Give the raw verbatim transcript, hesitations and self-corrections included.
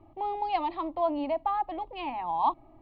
มึงมึงอย่ามาทำตัวงี้ได้ป้าเป็นลูกแง่หรอ